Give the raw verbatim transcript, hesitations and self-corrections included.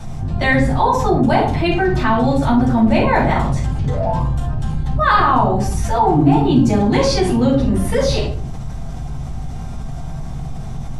There's also wet paper towels on the conveyor belt. Wow, so many delicious looking sushi!